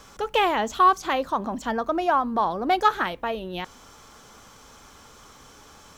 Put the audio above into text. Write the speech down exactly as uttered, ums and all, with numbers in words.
ก็แกชอบใช้ของของฉันแล้วก็ไม่ยอมบอกแล้วแม่งก็หายไปอย่างเงี้ย